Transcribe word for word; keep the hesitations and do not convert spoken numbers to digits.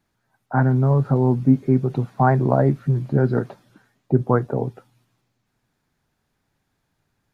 "I don't know if I will be able to find life in the desert," the boy thought.